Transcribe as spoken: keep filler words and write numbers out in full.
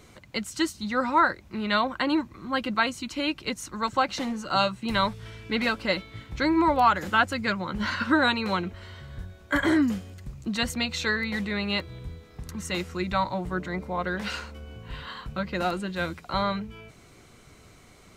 it's just your heart, you know? Any, like, advice you take, it's reflections of, you know, maybe, okay, drink more water. That's a good one for anyone. Just make sure you're doing it safely. Don't over drink water. Okay, that was a joke. Um,